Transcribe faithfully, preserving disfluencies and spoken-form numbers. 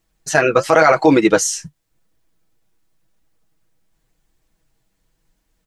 مثلا بتفرج على كوميدي بس.